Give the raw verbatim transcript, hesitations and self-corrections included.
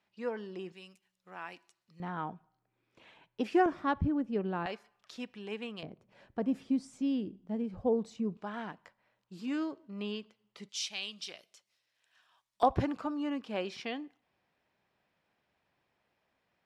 you're living right now. If you're happy with your life, keep living it. But if you see that it holds you back, you need to change it. Open communication,